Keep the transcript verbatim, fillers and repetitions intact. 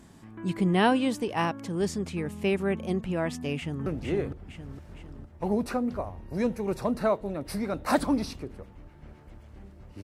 You can now use the app to listen to your favorite N P R station. 예. 아, 어떻게 합니까? 우연적으로 전퇴해갖고 그냥 주기관 다 정지시켰죠.